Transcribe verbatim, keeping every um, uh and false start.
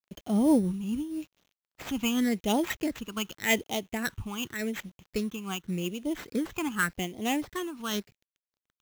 like, oh, maybe Savannah does get to, like, at, at that point, I was thinking, like, maybe this is going to happen, and I was kind of like,